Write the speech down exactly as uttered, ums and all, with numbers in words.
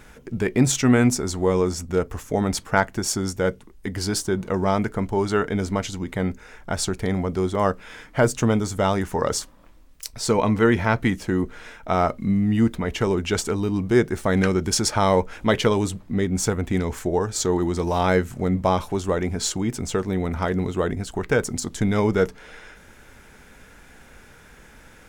the instruments as well as the performance practices that existed around the composer, in as much as we can ascertain what those are, has tremendous value for us. So I'm very happy to uh, mute my cello just a little bit if I know that this is how my cello was made in seventeen oh four. So it was alive when Bach was writing his suites and certainly when Haydn was writing his quartets. And so to know that